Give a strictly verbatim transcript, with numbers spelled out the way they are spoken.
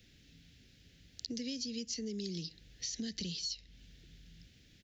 Две девицы на мели. Смотреть.